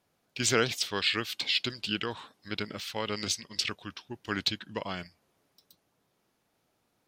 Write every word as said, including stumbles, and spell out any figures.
Diese Rechtsvorschrift stimmt jedoch mit den Erfordernissen unserer Kulturpolitik überein.